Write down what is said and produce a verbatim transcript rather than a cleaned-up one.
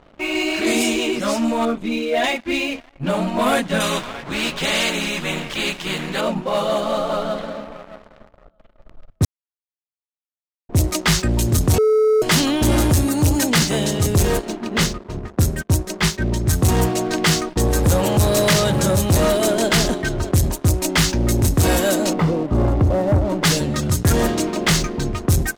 No more V I P, no more dough. We can't even kick it no more.